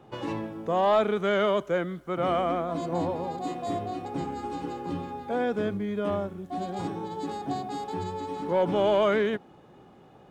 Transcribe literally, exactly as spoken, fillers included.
tarde o temprano he de mirarte como hoy.